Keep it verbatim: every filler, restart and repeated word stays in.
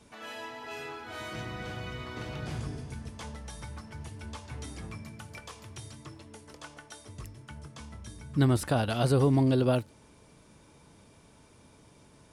नमस्कार. आज हो मंगळवार